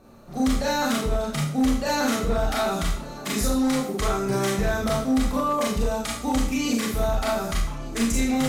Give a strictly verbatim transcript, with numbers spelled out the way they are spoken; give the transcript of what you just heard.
Kudaba, kudaba, ah. Kisomo kupanga jamba kukonja kukifa, ah. Mitimu